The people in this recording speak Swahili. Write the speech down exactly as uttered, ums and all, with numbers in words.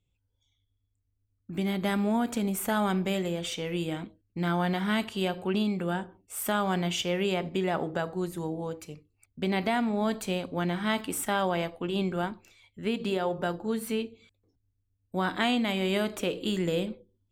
Binadamu wote ni sawa mbele ya sheria na wana haki ya kulindwa sawa na sheria bila ubaguzi wowote. Binadamu wote wana haki sawa ya kulindwa dhidi ya ubaguzi wa aina yoyote ile